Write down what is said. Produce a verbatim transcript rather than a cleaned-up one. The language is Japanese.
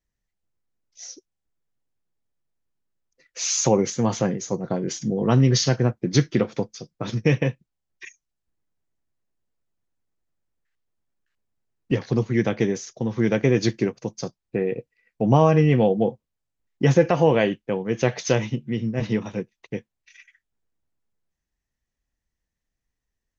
そそうです。まさにそんな感じです。もうランニングしなくなってじゅっキロ太っちゃったんでいや、この冬だけです。この冬だけでじゅっキロ太っちゃって、もう周りにももう痩せた方がいいってもうめちゃくちゃみんなに言われてて、